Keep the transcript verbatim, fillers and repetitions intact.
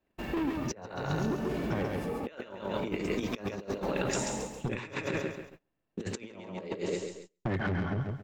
じゃあ、はい、いやでもいいです、いい感じだと思います。じゃあ次の問題です。はいはいはい。